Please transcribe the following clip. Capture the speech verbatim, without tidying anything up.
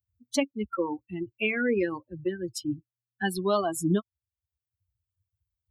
technical and aerial ability, as well as no